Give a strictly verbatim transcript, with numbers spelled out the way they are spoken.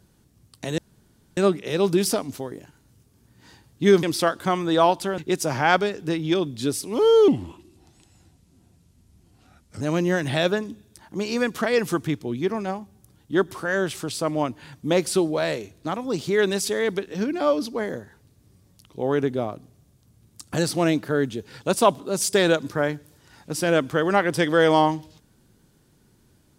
And it, it'll, it'll do something for you. You have him start coming to the altar. It's a habit that you'll just, woo. And then when you're in heaven, I mean, even praying for people, you don't know. Your prayers for someone makes a way, not only here in this area, but who knows where. Glory to God. I just want to encourage you. Let's all let's stand up and pray. Let's stand up and pray. We're not going to take very long.